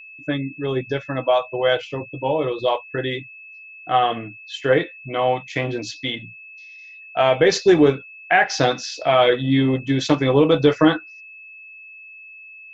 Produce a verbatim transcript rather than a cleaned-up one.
anything really different about the way I stroked the bow. It was all pretty um, straight, no change in speed. Uh, basically with accents, uh, you do something a little bit different.